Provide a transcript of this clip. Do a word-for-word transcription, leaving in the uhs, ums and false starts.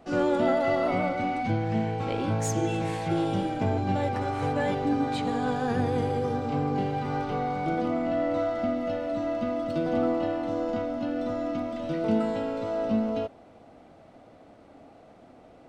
Makes me feel like a frightened child.